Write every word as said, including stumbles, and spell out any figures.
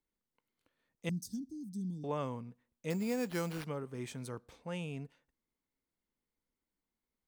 In Temple of Doom alone, Indiana Jones's motivations are plain